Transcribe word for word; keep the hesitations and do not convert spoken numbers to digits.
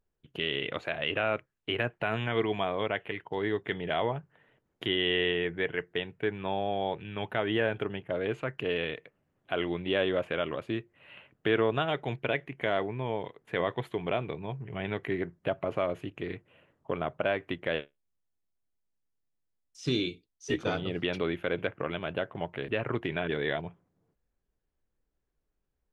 Y que, o sea, era, era tan abrumador aquel código que miraba que de repente no, no cabía dentro de mi cabeza que algún día iba a hacer algo así. Pero nada, con práctica uno se va acostumbrando, ¿no? Me imagino que te ha pasado así que con la práctica Sí, sí, y con claro. ir viendo diferentes problemas, ya como que ya es rutinario, digamos.